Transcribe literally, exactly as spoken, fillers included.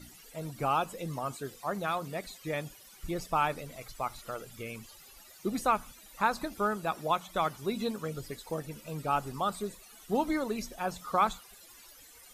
and Gods and Monsters are now next-gen P S five and Xbox Scarlet games. Ubisoft has confirmed that Watch Dogs Legion, Rainbow Six Quarantine, and Gods and Monsters will be released as cross